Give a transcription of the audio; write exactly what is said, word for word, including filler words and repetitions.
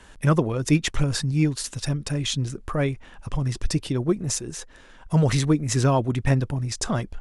In other words, each person yields to the temptations that prey upon his particular weaknesses, and what his weaknesses are will depend upon his type.